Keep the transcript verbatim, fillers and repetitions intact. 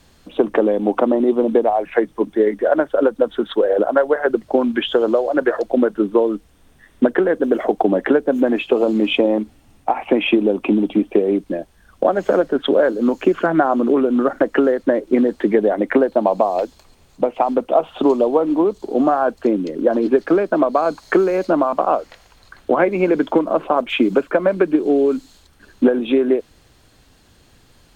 نفس الكلام. وكمان ايفن امبارح على الفيسبوك تاعي انا سالت نفس السؤال. انا واحد بكون بيشتغل لو انا بحكومه الظل، ما كلياتنا بالحكومه كلياتنا بدنا نشتغل مشان احسن شيء للكوميونتي تاعتنا. وانا سالت السؤال انه كيف رحنا عم نقول انه رحنا كلياتنا يونت كده، يعني كلياتنا مع بعض بس عم بتاثروا لوان جروب ومع الثانيه. يعني اذا كلياتنا مع بعض كلياتنا مع بعض، وهيدي هي اللي بتكون اصعب شيء. بس كمان بدي اقول للجالية